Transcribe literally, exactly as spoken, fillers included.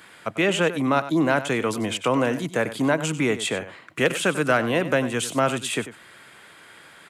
papierze i ma inaczej rozmieszczone literki na grzbiecie. Pierwsze wydanie będziesz smażyć się w